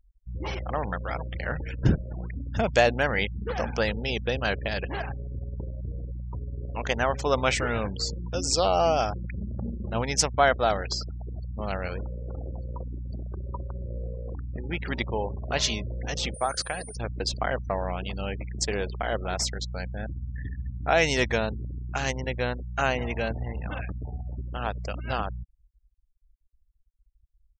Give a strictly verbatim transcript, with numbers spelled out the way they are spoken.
I don't remember, I don't care. I have a bad memory. Don't blame me, blame my iPad. Okay, now we're full of mushrooms. Huzzah! Now we need some fire flowers. Well, not really. It'd be pretty cool. Actually, actually, Fox kind of does have this fire flower on, you know, if you consider it as fire blaster or something like that. I need a gun. I need a gun. I need a gun. Hey, oh. Not, not.